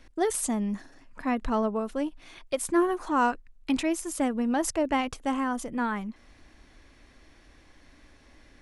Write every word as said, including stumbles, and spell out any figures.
"Listen," cried Paula woefully. "It's nine o'clock, and Teresa said we must go back to the house at nine."